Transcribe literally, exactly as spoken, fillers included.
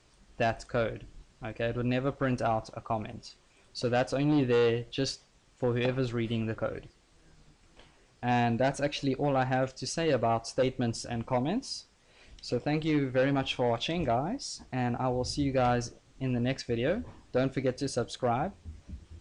that code. Okay, it would never print out a comment. So that's only there just for whoever's reading the code. And that's actually all I have to say about statements and comments. So thank you very much for watching, guys, and I will see you guys in the next video. Don't forget to subscribe.